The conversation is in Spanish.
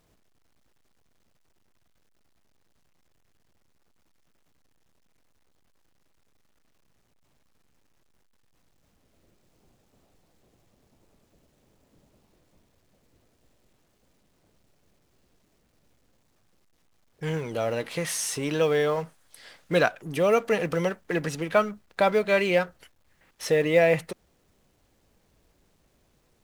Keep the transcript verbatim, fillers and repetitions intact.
Mm, la verdad que sí lo veo. Mira, yo lo pri- el primer, el principal cam- cambio que haría sería esto.